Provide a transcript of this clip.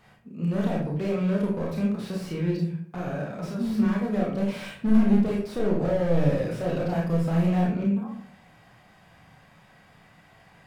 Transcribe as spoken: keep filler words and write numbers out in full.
noget, der er et problem, noget, du går og tænker på, så siger vi det. Og, og så snakker vi om det. Nu har vi begge to øh, forældre, der er gået fra hinanden.